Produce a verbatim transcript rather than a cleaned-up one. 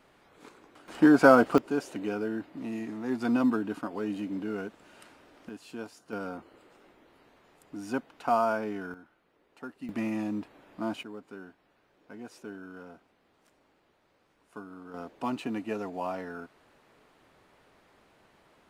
Here's how I put this together. You, there's a number of different ways you can do it. It's just uh, zip tie or turkey band. I'm not sure what they're, I guess they're uh, for uh, bunching together wire.